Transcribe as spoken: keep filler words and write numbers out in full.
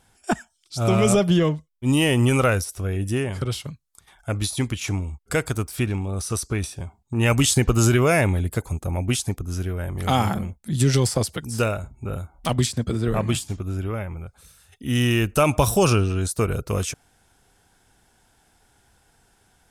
Что мы забьем. Мне не нравится твоя идея. Хорошо. Объясню почему. Как этот фильм со Спейси? Необычный подозреваемый или как он там? Обычный подозреваемый? А, Usual Suspects. Да, да. Обычный подозреваемый. Обычный подозреваемый, да. И там похожая же история, то, о чем